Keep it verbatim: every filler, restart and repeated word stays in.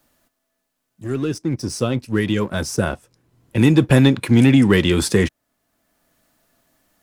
You're listening to Psyched Radio S F, an independent community radio station.